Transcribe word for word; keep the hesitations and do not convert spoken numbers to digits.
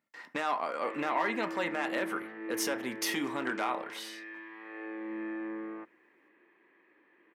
Now, now, are you going to play Matt Every at seven thousand two hundred dollars?